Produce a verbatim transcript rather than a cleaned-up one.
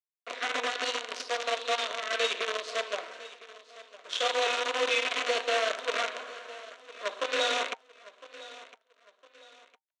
محمد صلى الله عليه وسلم. شر الأمور محدثاتها وكل